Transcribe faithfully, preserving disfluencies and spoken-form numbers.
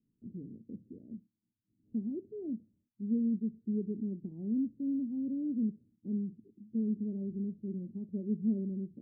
doing it this year. Try to like really just be a bit more balanced during the holidays and, and going to what I was initially going to talk about with Harry and